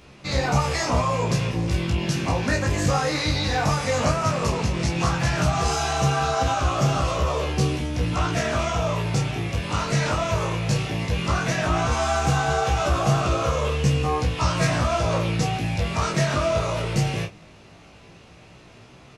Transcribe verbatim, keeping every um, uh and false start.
É rock and roll, aumenta que isso aí é rock and roll, rock and roll, rock and roll, rock and roll, rock and roll, rock and roll, rock and roll.